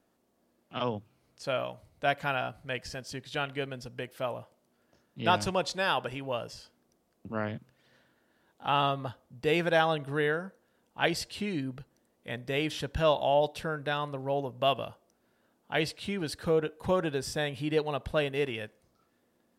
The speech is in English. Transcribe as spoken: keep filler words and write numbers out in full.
Oh. So that kind of makes sense, too, because John Goodman's a big fella. Yeah. Not so much now, but he was. Right. Um, David Alan Grier, Ice Cube, and Dave Chappelle all turned down the role of Bubba. Ice Cube is quoted, quoted as saying he didn't want to play an idiot.